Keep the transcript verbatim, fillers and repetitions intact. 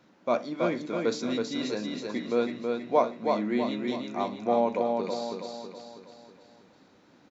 But even but with even the facilities and equipment, what we really need are more doctors.